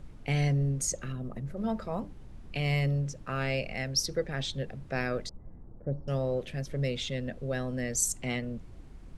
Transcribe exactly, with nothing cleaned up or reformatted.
And um, I'm from Hong Kong, and I am super passionate about personal transformation, wellness, and